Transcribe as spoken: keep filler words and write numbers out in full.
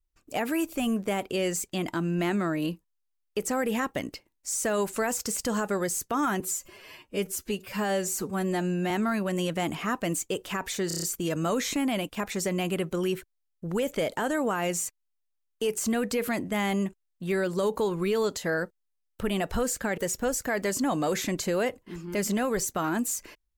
everything that is in a memory, it's already happened. So for us to still have a response, it's because when the memory, when the event happens, it captures the emotion and it captures a negative belief with it. Otherwise, it's no different than your local realtor putting a postcard. This postcard, there's no emotion to it. Mm-hmm. There's no response.